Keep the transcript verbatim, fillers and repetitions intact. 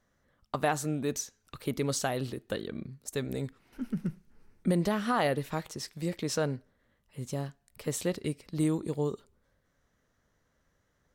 og være sådan lidt, okay, det må sejle lidt derhjemme, stemning. Men der har jeg det faktisk virkelig sådan, at jeg kan slet ikke leve i råd.